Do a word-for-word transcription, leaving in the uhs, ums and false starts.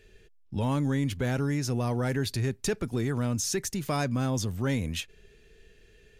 Long-range batteries allow riders to hit typically around sixty-five miles of range.